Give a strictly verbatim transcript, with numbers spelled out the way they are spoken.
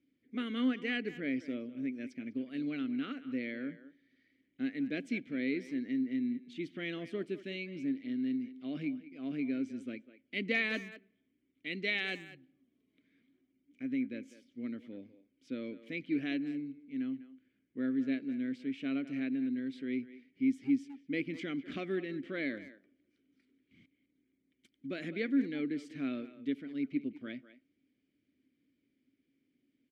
Mom, I want Dad to pray. So I think that's kind of cool. And when I'm not there, uh, and Betsy prays, and, and, and she's praying all sorts of things, and, and then all he all he goes is like, and Dad, and Dad. I think that's wonderful. So thank you, Haddon, you know, wherever he's at in the nursery. Shout out to Haddon in the nursery. He's he's making sure I'm covered in prayer. But have you ever noticed how differently people pray?